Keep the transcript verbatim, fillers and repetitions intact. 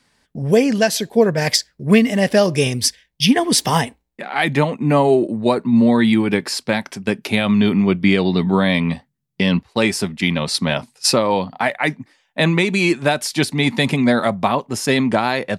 way lesser quarterbacks win N F L games. Geno was fine. I don't know what more you would expect that Cam Newton would be able to bring in place of Geno Smith. So I, I and maybe that's just me thinking they're about the same guy at